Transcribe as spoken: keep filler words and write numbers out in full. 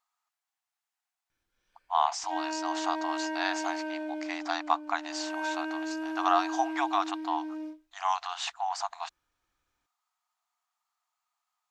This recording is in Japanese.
まあそうですね、おっしゃる通りですね。最近もう携帯ばっかりですし、おっしゃる通りですね。だから本業界はちょっといろいろと試行錯誤